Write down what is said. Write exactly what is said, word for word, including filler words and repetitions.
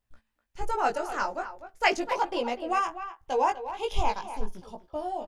ถ้าเจ้าบ่าวเจ้าสาวก็ใส่ชุดปกติไหมกูว่าแต่ว่าให้แขกอะใส่สีคอปเปอร์